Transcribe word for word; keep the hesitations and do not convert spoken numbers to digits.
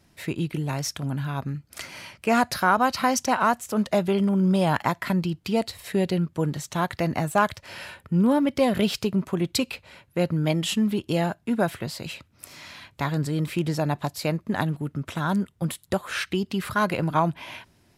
für Igel-Leistungen haben. Gerhard Trabert heißt der Arzt und er will nun mehr. Er kandidiert für den Bundestag, denn er sagt, nur mit der richtigen Politik werden Menschen wie er überflüssig. Darin sehen viele seiner Patienten einen guten Plan und doch steht die Frage im Raum,